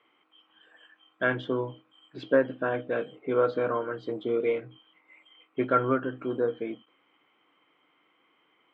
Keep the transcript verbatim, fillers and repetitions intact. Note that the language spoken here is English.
And so, despite the fact that he was a Roman centurion, he converted to the faith.